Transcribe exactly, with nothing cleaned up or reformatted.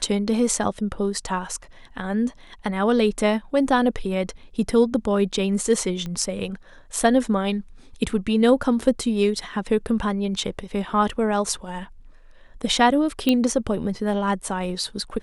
turned to his self-imposed task, and, an hour later, when Dan appeared, he told the boy Jane's decision, saying, "Son of mine, it would be no comfort to you to have her companionship if her heart were elsewhere." The shadow of keen disappointment in the lad's eyes was quickly